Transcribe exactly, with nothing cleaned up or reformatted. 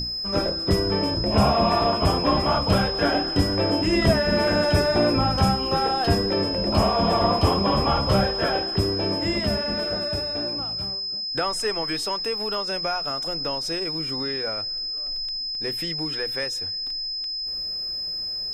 Dansez, mon vieux, sentez-vous dans un bar en train de danser et vous jouez. Euh, les filles bougent les fesses.